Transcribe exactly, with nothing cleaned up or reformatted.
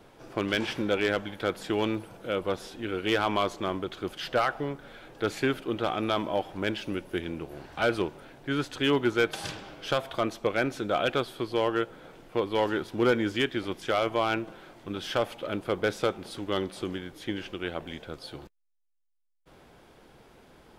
von Menschen in der Rehabilitation, was ihre Reha-Maßnahmen betrifft, stärken. Das hilft unter anderem auch Menschen mit Behinderung. Also, dieses Trio-Gesetz schafft Transparenz in der Altersvorsorge, es modernisiert die Sozialwahlen und es schafft einen verbesserten Zugang zur medizinischen Rehabilitation.